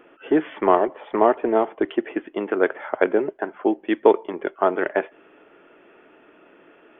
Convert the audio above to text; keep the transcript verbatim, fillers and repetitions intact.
He's smart, smart enough to keep his intellect hidden and fool people into underestimating.